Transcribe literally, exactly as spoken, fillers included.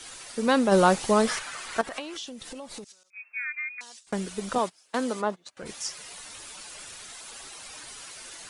Remember, likewise, that the ancient philosophers had friended the gods and the magistrates.